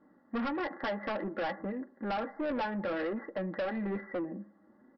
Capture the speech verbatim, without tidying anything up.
Muhammad Faisal Ibrahim, Lausio Langdoris, and John Lee Singh.